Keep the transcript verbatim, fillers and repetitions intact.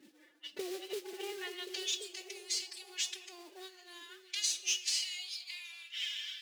что в это время она даже не добилась от него, чтобы он дослушался